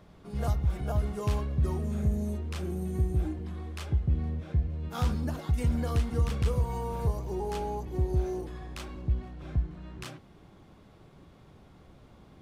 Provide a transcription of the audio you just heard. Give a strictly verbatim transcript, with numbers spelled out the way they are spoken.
Knocking on your door. I'm knocking on your door.